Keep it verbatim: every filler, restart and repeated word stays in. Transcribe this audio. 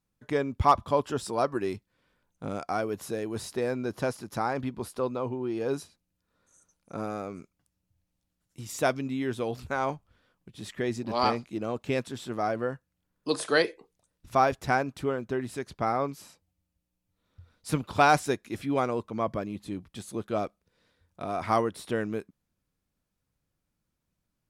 American pop culture celebrity, uh, I would say, withstand the test of time. People still know who he is. Um, he's seventy years old now, which is crazy to wow. think. You know, cancer survivor. Looks great. five ten, two hundred thirty-six pounds. Some classic, if you want to look him up on YouTube, just look up uh, Howard Stern.